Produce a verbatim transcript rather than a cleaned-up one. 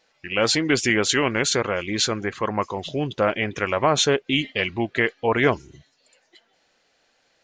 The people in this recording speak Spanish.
Las investigaciones se realizan de forma conjunta entre la base y el buque Orión.